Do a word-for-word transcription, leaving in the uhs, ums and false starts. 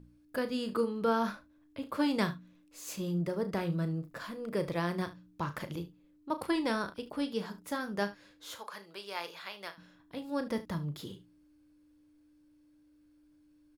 ꯀꯔꯤꯒꯨꯝꯕ ꯑꯩꯈꯣꯏꯅ ꯁꯦꯡꯗꯕ ꯗꯥꯏꯃꯟ ꯈꯟꯒꯗ꯭ꯔꯥꯅ ꯄꯥꯈꯠꯂꯤ꯫ ꯃꯈꯣꯏꯅ ꯑꯩꯈꯣꯏꯒꯤ ꯍꯛꯆꯥꯡꯗ ꯁꯣꯛꯍꯟꯕ ꯌꯥꯏ ꯍꯥꯏꯅ ꯑꯩꯉꯣꯟꯗ ꯇꯝꯈꯤ꯫